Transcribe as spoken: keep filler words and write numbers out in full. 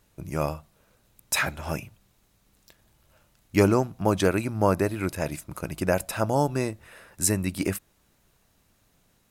یا تنهاییم. یالوم ماجرای مادری رو تعریف میکنه که در تمام زندگی اف...